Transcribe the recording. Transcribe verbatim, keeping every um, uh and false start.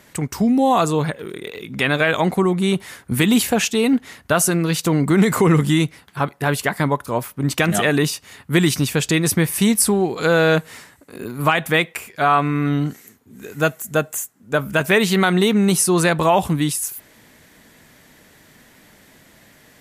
Tumor, also generell Onkologie, will ich verstehen. Das in Richtung Gynäkologie habe hab ich gar keinen Bock drauf. Bin ich ganz ja. ehrlich, will ich nicht verstehen. Ist mir viel zu äh, weit weg. Ähm, das, das, das, das werde ich in meinem Leben nicht so sehr brauchen, wie ich es